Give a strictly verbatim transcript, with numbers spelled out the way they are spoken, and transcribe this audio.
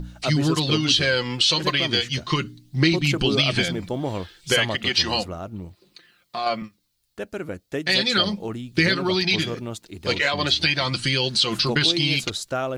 If you were to lose him, somebody that you could maybe believe in, that could get you home. Um, and, you know, they haven't really needed it. Like, Allen has stayed on the field, so Trubisky